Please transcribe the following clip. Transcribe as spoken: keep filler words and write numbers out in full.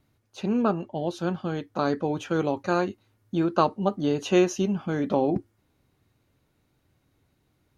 請問我想去大埔翠樂街，要搭乜嘢車先去到